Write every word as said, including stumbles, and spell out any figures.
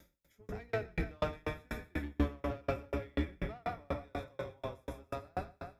چون اگر